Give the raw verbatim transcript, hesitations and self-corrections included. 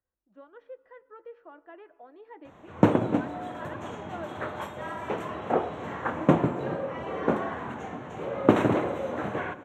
জনশিক্ষার প্রতি সরকারের অনীহা দেখে